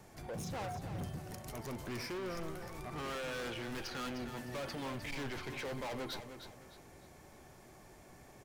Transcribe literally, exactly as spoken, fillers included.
T'es en train de pêcher hein. Ouais, je lui mettrai un bâton dans le cul, je ferai cuire au barbox.